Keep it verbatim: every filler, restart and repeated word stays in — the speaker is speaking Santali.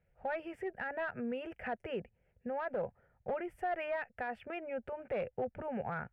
ᱦᱚᱭ ᱦᱤᱸᱥᱤᱫ ᱟᱱᱟᱜ ᱢᱤᱞ ᱠᱷᱟᱹᱛᱤᱨ ᱱᱚᱣᱟ ᱫᱚ ᱳᱲᱤᱥᱥᱟ ᱨᱮᱭᱟᱜ ᱠᱟᱥᱢᱤᱨ ᱧᱩᱛᱩᱢ ᱛᱮ ᱩᱯᱨᱩᱢᱚᱜᱼᱟ ᱾